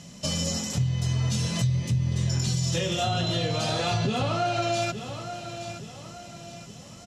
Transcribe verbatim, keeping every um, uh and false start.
Se la lleva la flor.